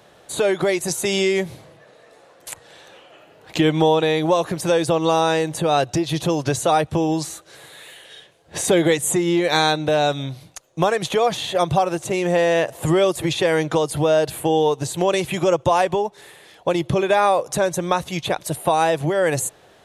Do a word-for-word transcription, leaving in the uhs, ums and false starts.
So great to see you. Good morning. Welcome to those online, to our digital disciples. So great to see you. And um, my name's Josh. I'm part of the team here. Thrilled to be sharing God's word for this morning. If you've got a Bible, why don't you pull it out, turn to Matthew chapter five. We're in a